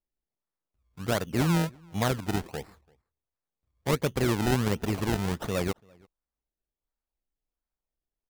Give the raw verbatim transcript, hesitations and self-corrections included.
Гордыня – мать грехов. Это проявление презрения человека